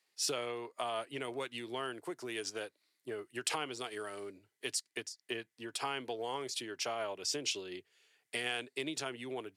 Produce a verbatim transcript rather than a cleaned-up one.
So, uh, you know, what you learn quickly is that, you know, your time is not your own. It's, it's, it, your time belongs to your child, essentially. And anytime you want to